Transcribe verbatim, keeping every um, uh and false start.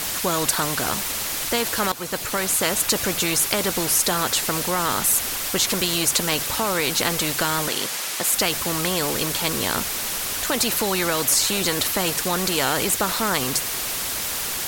World Hunger. They've come up with a process to produce edible starch from grass, which can be used to make porridge and ugali, a staple meal in Kenya. twenty-four-year-old student Faith Wandia is behind.